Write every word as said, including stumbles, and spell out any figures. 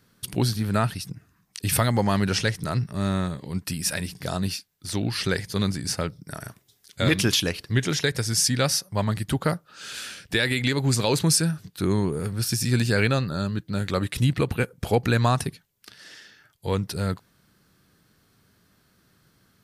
Positive Nachrichten. Ich fange aber mal mit der schlechten an äh, und die ist eigentlich gar nicht so schlecht, sondern sie ist halt, naja. Ähm, mittelschlecht. Mittelschlecht, das ist Silas Wamangituka, der gegen Leverkusen raus musste. Du äh, wirst dich sicherlich erinnern, äh, mit einer, glaube ich, Knieproblematik. Und äh,